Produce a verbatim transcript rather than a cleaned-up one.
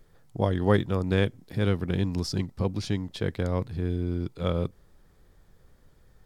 while you're waiting on that, head over to Endless Ink Publishing. Check out his uh,